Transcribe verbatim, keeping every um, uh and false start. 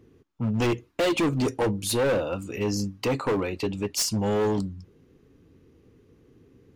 The edge of the obverse is decorated with small